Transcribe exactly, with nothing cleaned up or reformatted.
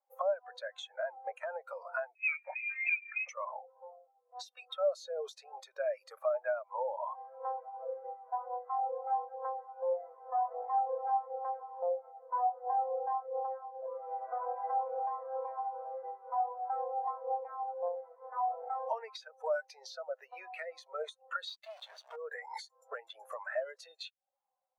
fire protection and mechanical and control. Speak to our sales team today to find out more. Onyx have worked in some of the U K's most prestigious buildings, ranging from heritage